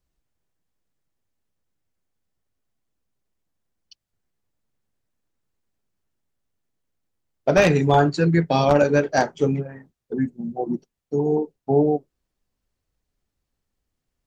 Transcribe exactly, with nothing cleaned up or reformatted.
पता है हिमाचल के पहाड़ अगर एक्चुअल में कभी घूमोगे तो वो